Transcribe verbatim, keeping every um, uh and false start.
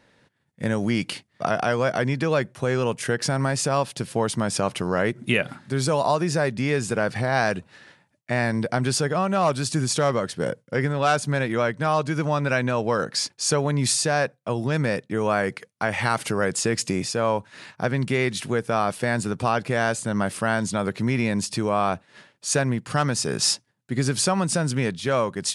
in a week. I, I I need to like play little tricks on myself to force myself to write. Yeah. There's all, all these ideas that I've had, and I'm just like, oh no, I'll just do the Starbucks bit. Like in the last minute, you're like, no, I'll do the one that I know works. So when you set a limit, you're like, I have to write sixty. So I've engaged with uh, fans of the podcast and my friends and other comedians to uh, send me premises. Because if someone sends me a joke, it's